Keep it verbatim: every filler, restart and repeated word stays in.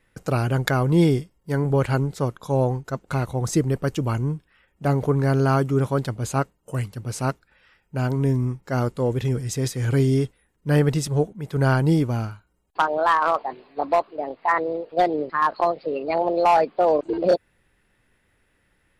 อัตราดังกล่าวนี้ยังบ่ทันสอดคล้องกับค่าของชีพในปัจจุบันดังคนงานลาวอยู่นครจำปาสักแขวงจำปาสักนางหนึ่งกล่าวต่อวิทยุเอเชียเสรีในวันที่สิบหกมิถุนายนนี้ว่าฟังลาวกันระบบเรื่องการเงินค่าของชีพยังมันลอยโต